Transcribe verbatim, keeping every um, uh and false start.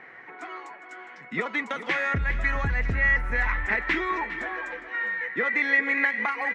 ياض انت صغير لك كبير ولا شاسع هتشوف ياض اللي منك باعوا